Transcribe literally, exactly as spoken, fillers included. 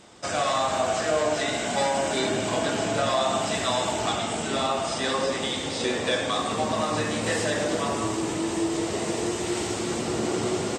終点マンモトナゼに停車いたします。